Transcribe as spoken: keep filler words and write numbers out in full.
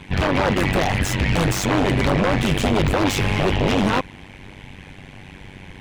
Come on, big cats, and swing into the Monkey King adventure with me,